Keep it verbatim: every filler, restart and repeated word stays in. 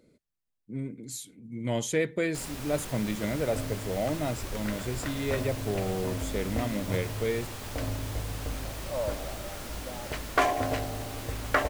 Mm, s- No sé, pues, las condiciones de las personas, o no sé si ella por ser una mujer, pues,